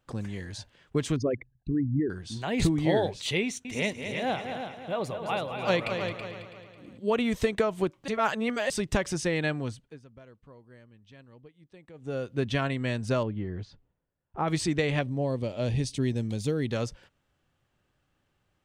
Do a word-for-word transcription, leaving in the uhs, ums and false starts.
years, which was like three years. Nice two pull. Years. Chase Daniel. Yeah. yeah. That was a while ago. Like, like, what do you think of with obviously Texas A and M was is a better program in general, but you think of the the Johnny Manziel years. Obviously, they have more of a, a history than Missouri does.